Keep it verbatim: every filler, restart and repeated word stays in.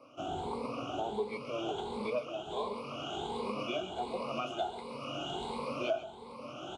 mau begitu melihat motor, kemudian kamu amankan. Ya.